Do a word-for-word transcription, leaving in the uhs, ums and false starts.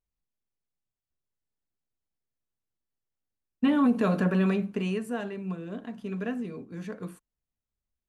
Não, então, eu trabalhei numa empresa alemã aqui no Brasil. Eu, já, eu